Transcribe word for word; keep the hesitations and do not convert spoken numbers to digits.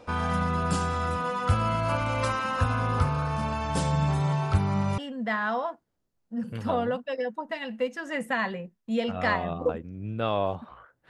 Guindao, todo Ujú. lo que había puesto en el techo se sale y él cae. Ay, no.